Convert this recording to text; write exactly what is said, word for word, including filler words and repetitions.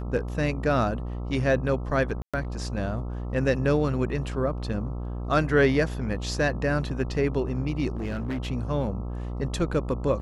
that, thank God, he had no private practice now, and that no one would interrupt him, Andrei Yefimych sat down to the table immediately on reaching home, and took up a book.